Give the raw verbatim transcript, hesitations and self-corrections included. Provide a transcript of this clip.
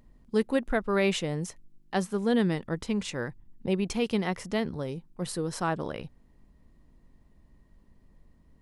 Liquid preparations, as the liniment or tincture, may be taken accidentally or suicidally.